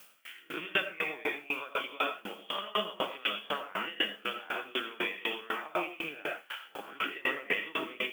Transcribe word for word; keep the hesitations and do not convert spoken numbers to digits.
음담 경우 경기가 이와 뭐 선언 없으면 서로 안 되는 그런 사람들로 매도를 하고 있습니다. 그렇기 때문에 매도 금액이